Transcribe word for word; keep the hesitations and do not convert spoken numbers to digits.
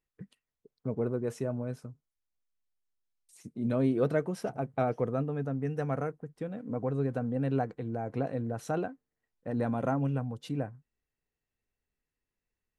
Me acuerdo que hacíamos eso. Sí, y no, y otra cosa, a- acordándome también de amarrar cuestiones, me acuerdo que también en la, en la, cla- en la sala eh, le amarrábamos las mochilas.